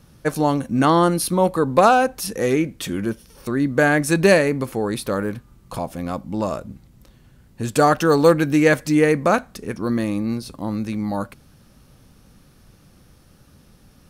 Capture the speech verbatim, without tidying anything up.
lifelong non-smoker, but ate two to three bags a day before he started coughing up blood. His doctor alerted the F D A, but it remains on the market.